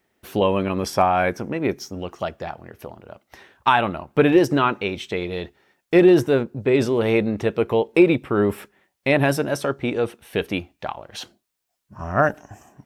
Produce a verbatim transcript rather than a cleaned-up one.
flowing on the sides. Maybe it looks like that when you're filling it up. I don't know, but it is not age dated. It is the Basil Hayden typical eighty proof and has an S R P of fifty dollars. All right,